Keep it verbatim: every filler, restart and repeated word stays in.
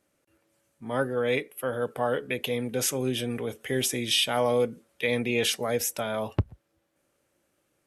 Marguerite, for her part, became disillusioned with Piercy's shallow, dandyish lifestyle.